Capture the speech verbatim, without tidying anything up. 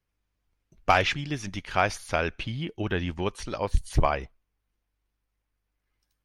Beispiele sind die Kreiszahl Pi oder die Wurzel aus zwei.